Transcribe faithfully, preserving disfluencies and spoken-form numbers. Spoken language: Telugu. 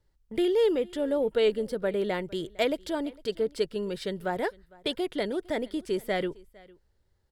ఢిల్లీ మెట్రోలో ఉపయోగించబడేలాంటి ఎలక్ట్రానిక్ టికెట్ చెకింగ్ మెషిన్ ద్వారా టిక్కెట్లను తనిఖీ చేశారు.